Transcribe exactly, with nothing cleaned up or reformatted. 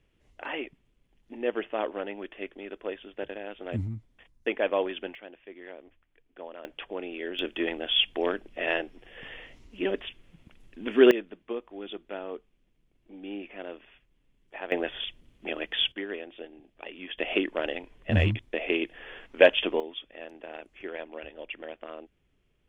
I never thought running would take me the places that it has, and I mm-hmm. think I've always been trying to figure out, I'm going on twenty years of doing this sport, and, you know, it's really, the book was about me kind of having this, you know, experience, and I used to hate running, and mm-hmm. I used to hate vegetables, and uh, here I am running ultramarathon.